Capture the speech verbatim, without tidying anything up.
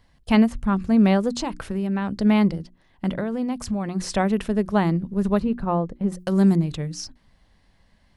Kenneth promptly mailed a check for the amount demanded, and early next morning started for the Glen with what he called his eliminators.